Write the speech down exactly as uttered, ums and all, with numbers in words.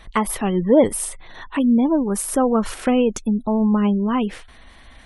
As for this, I never was so afraid in all my life.